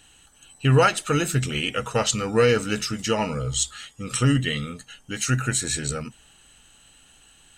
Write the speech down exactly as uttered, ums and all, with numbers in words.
He writes prolifically across an array of literary genres, including literary criticism.